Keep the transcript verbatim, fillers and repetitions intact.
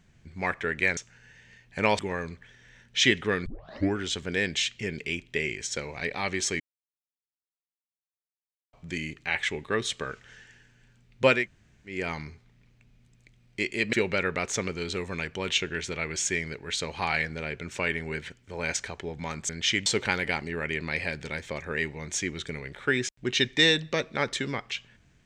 marked her again. And also grown, she had grown quarters of an inch in eight days. So I obviously the actual growth spurt, but it me um it, it made me feel better about some of those overnight blood sugars that I was seeing that were so high and that I've been fighting with the last couple of months. And she also kind of got me ready in my head that I thought her A one C was going to increase, which it did, but not too much.